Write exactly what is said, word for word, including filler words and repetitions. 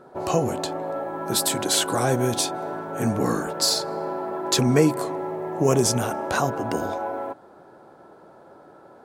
Poet is to describe it in words, to make what is not palpable